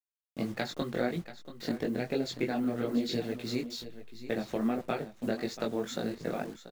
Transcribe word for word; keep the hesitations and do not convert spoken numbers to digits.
En cas contrari, s'entendrà que l'aspirant no reuneix els requisits per a formar part d'aquesta borsa de treball.